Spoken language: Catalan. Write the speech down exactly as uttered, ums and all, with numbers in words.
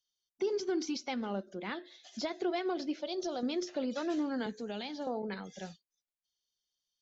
Dins d'un sistema electoral ja trobem els diferents elements que li donen una naturalesa o una altra.